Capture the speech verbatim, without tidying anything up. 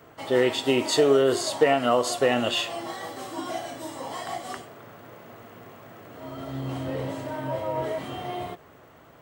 The H D two is Span all Spanish.